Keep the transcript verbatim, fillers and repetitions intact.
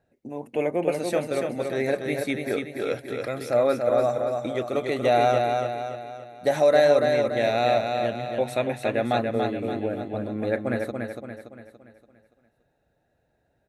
Me gustó la conversación, pero como te dije al principio, yo estoy cansado del trabajo y yo creo que ya, ya es hora de dormir, ya, ya mi esposa me está llamando y bueno, cuando me vaya con eso, con eso, con eso, con eso.